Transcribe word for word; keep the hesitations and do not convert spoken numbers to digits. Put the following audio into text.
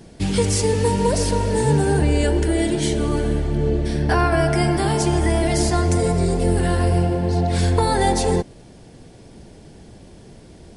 It's in my muscle memory, I'm pretty sure. I recognize you, there is something in your eyes. Won't let you